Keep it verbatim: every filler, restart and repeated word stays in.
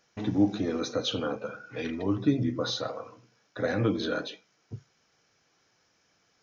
Molti buchi nella staccionata e in molti vi passavano, creando disagi.